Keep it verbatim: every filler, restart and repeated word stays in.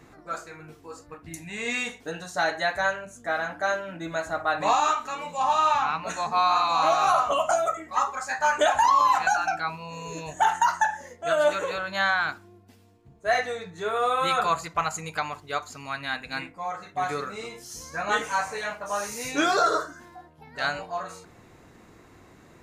Tugasnya menipu seperti ini. Tentu saja kan sekarang kan di masa pandemi. Bohong, kamu bohong. Kamu bohong. Oh, persetan kamu. Persetan kamu. Jujur-jujurnya. Saya jujur. Di kursi panas ini kamu harus jawab semuanya dengan di kursi panas jujur. Ini dengan A C yang tebal ini. Dan harus